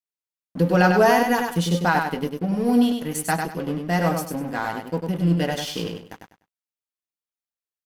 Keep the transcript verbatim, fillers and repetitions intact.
Dopo la guerra fece parte dei comuni restati con l'impero austro-ungarico per libera scelta.